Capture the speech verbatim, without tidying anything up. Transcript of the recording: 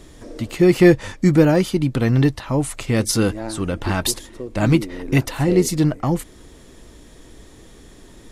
Die Kirche überreiche die brennende Taufkerze, so der Papst. Damit erteile sie den Auf